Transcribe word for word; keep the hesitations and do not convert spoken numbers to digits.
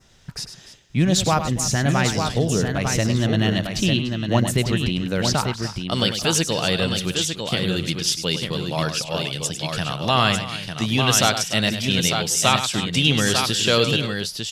Uniswap incentivizes holders by sending them an N F T once they've redeemed their socks. Unlike physical items, which can't really be displayed to a large audience like you can online, the Unisocks N F T enables socks redeemers to show that